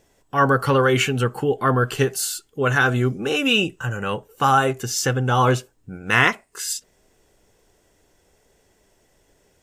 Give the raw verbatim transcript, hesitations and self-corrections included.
armor colorations or cool armor kits, what have you, maybe, I don't know, five to seven dollars max.